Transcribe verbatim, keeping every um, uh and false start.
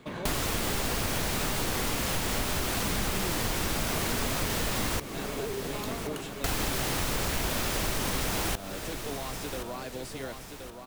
Took the loss to their rivals here.